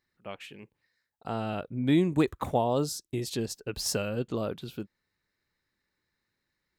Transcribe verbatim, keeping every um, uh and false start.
production. Uh, Moonwhip Quaz is just absurd, like just with